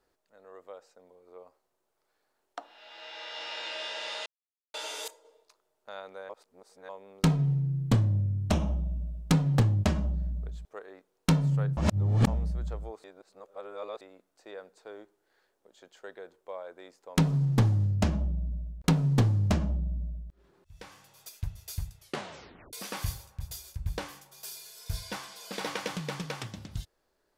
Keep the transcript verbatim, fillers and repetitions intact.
And a reverse cymbal as well. And then drums, which are pretty straightforward. The toms, which I've also used, not bad. I like the T M two, which are triggered by these toms.